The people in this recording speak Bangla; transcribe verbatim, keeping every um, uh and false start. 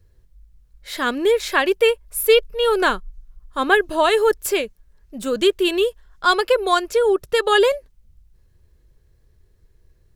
সামনের সারিতে সীট নিও না। আমার ভয় হচ্ছে যদি তিনি আমাকে মঞ্চে উঠতে বলেন।